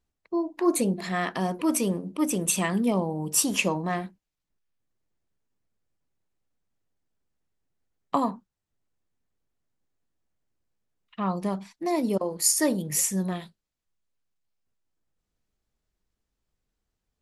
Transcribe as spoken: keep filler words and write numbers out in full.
不不仅爬呃不仅不仅墙有气球吗？哦，好的，那有摄影师吗？